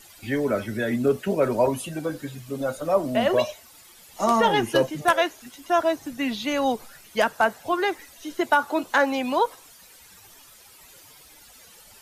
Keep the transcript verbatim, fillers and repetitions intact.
Géo, là, je vais à une autre tour, elle aura aussi le level que j'ai donné à Sana ou eh pas oui. Si, ah, ça reste, ça... si, ça reste, si ça reste des Géos, il n'y a pas de problème. Si c'est par contre un Nemo,